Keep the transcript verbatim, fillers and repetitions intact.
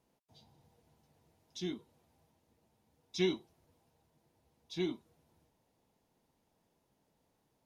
two, two, two.